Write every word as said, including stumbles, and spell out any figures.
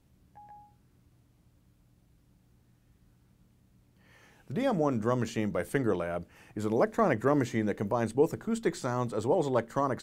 The D M one drum machine by Fingerlab is an electronic drum machine that combines both acoustic sounds as well as electronic